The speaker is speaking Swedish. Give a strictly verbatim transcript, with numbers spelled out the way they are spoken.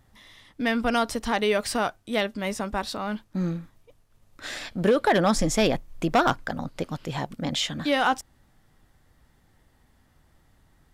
Men på något sätt har det ju också hjälpt mig som person. Mm. Brukar du någonsin säga tillbaka någonting åt de här människorna? Ja, att